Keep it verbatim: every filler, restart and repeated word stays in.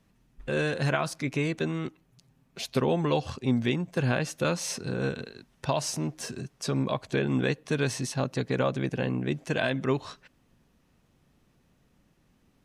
äh, herausgegeben. Stromloch im Winter heißt das, äh, passend zum aktuellen Wetter. Es ist, hat ja gerade wieder einen Wintereinbruch